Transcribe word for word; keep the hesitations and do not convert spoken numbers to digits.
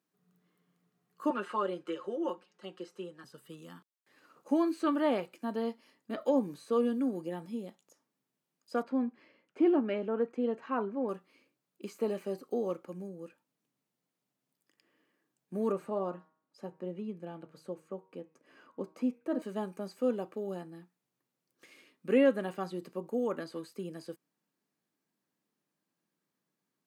Kommer far inte ihåg, tänker Stina Sofia. Hon som räknade med omsorg och noggrannhet. Så att hon till och med lade till ett halvår istället för ett år på mor. Mor och far satt bredvid varandra på sofflocket och tittade förväntansfulla på henne. Bröderna fanns ute på gården, såg Stina Sofia.